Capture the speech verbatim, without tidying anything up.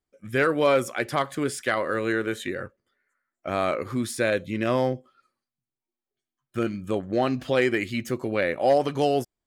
there was, I talked to a scout earlier this year uh, who said, you know, the the one play that he took away, all the goals